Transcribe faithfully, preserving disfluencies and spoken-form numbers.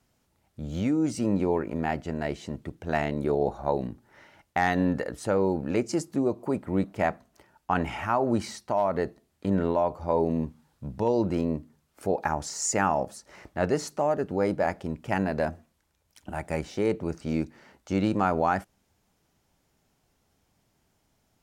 using your imagination to plan your home. And so let's just do a quick recap on how we started in log home building for ourselves. Now, this started way back in Canada. Like I shared with you, Judy, my wife,